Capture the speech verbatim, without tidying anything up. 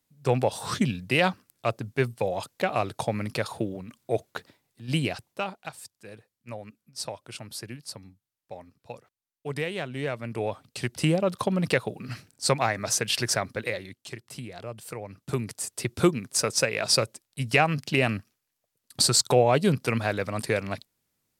de var skyldiga att bevaka all kommunikation och leta efter någon saker som ser ut som barnporr. Och det gäller ju även då krypterad kommunikation. Som iMessage till exempel är ju krypterad från punkt till punkt så att säga. Så att egentligen så ska ju inte de här leverantörerna